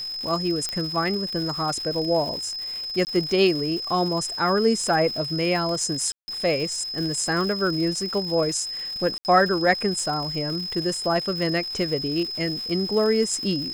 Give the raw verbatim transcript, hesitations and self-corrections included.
while he was confined within the hospital walls. Yet the daily, almost hourly sight of May Allison's sweet face and the sound of her musical voice went far to reconcile him to this life of inactivity and inglorious ease,